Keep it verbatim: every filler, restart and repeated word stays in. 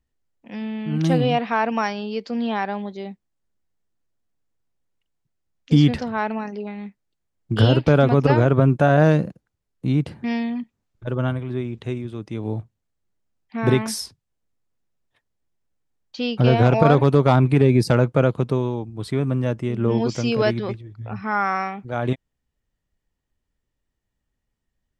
हम्म, चलो नहीं। यार हार मानी, ये तो नहीं आ रहा मुझे। इसमें ईंट। तो हार मान ली मैंने। घर ईंट पे रखो तो मतलब? घर बनता है। ईंट। हम्म। घर बनाने के लिए जो ईंटें यूज होती है वो। हाँ। ब्रिक्स। ठीक अगर है, घर पे और? रखो तो काम की रहेगी, सड़क पर रखो तो मुसीबत बन जाती है, लोगों को तंग मुसीबत। करेगी बीच बीच में। हाँ। गाड़ी।